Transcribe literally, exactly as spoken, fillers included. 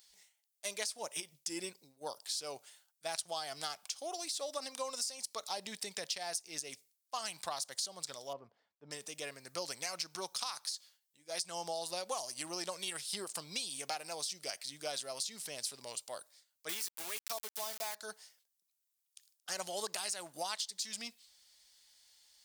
And guess what? It didn't work. So that's why I'm not totally sold on him going to the Saints, but I do think that Chaz is a fine prospect. Someone's going to love him the minute they get him in the building. Now, Jabril Cox, you guys know him all that well. You really don't need to hear it from me about an L S U guy because you guys are L S U fans for the most part. But he's a great coverage linebacker. And of all the guys I watched, excuse me,